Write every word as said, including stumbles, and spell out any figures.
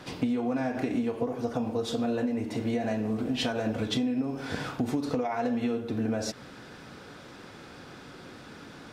iyo wanaaga iyo quruxda ka muuqda Soomaaliland inay tabiyaan aynu insha Allah rajaynayno wufuud kale oo caalami iyo diblomaasi